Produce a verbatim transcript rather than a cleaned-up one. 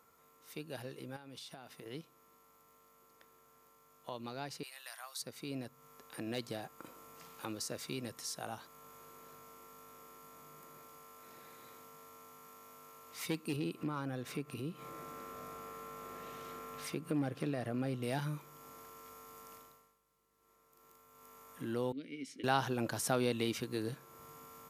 فقه الإمام الشافعي ومغاشي إلى راو سفينة النجاة أما سفينة الصلاة فقه معنى الفقه فقه مركلة رمي ليها لوگ اصلاح لنکساوية لي فقه